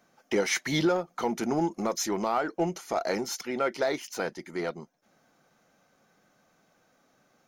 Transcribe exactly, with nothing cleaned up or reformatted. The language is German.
Der Spieler konnte nun National- und Vereinstrainer gleichzeitig werden.